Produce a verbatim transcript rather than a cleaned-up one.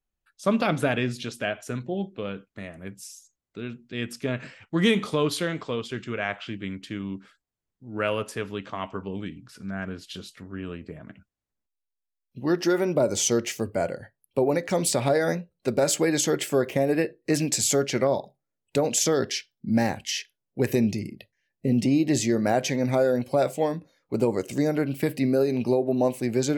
Sometimes that is just that simple, but man, it's it's gonna we're getting closer and closer to it actually being two relatively comparable leagues, and that is just really damning. We're driven by the search for better, but when it comes to hiring, the best way to search for a candidate isn't to search at all. Don't search, match with Indeed. Indeed is your matching and hiring platform with over three hundred fifty million global monthly visitors